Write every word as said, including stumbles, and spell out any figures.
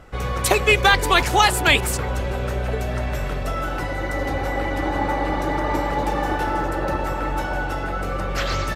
Take me back to my classmates!